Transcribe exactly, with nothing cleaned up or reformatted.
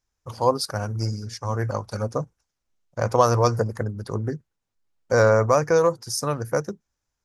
خالص، كان عندي شهرين او ثلاثة. طبعا الوالدة اللي كانت بتقول لي. آه بعد كده رحت السنة اللي فاتت.